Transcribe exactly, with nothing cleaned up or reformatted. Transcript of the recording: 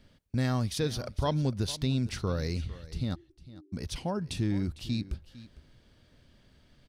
Now, he says a problem with the steam tray temp. It's hard to keep